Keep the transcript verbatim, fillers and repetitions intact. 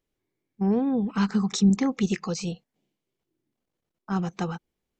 오, 아, 그거 김태호 피디 거지? 아, 맞다, 맞다.